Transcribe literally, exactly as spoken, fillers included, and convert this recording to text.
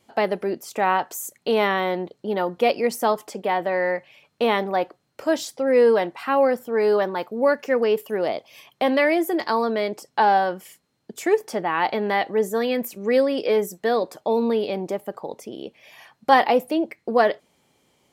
by the bootstraps and, you know, get yourself together and like push through and power through and like work your way through it. And there is an element of truth to that, in that resilience really is built only in difficulty. But I think what